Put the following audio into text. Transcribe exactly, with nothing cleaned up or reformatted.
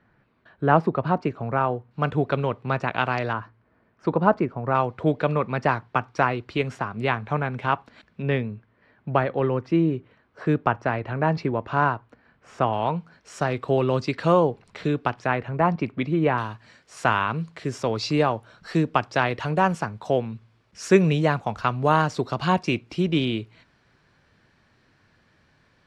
แล้วสุขภาพจิตของเรามันถูกกำหนดมาจากอะไรล่ะสุขภาพจิตของเราถูกกำหนดมาจากปัจจัยเพียงสามอย่างเท่านั้นครับ หนึ่ง Biology คือปัจจัยทางด้านชีวภาพ สอง Psychological คือปัจจัยทางด้านจิตวิทยา สาม คือ Social คือปัจจัยทางด้านสังคมซึ่งนิยามของคำว่าสุขภาพจิตที่ดี